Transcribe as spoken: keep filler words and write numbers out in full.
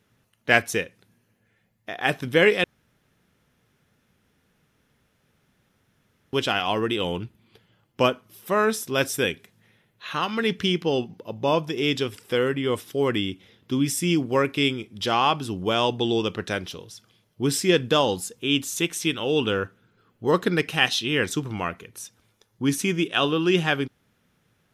That's it. At the very end, which I already own. But first, let's think. How many people above the age of thirty or forty do we see working jobs well below their potentials? We see adults age sixty and older working the cashier at supermarkets. We see the elderly having